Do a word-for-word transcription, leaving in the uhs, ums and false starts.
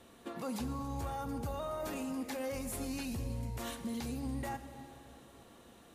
For you I'm going crazy, Melinda.